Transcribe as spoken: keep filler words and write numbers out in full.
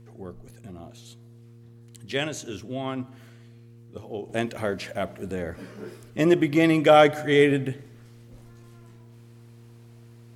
to work within us. Genesis one, the whole entire chapter there. In the beginning, God created